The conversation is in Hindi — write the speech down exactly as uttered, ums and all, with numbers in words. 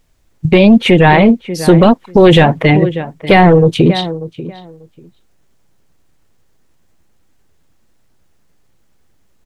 बिन चुराए सुबह खो जाते हैं, क्या है वो चीज?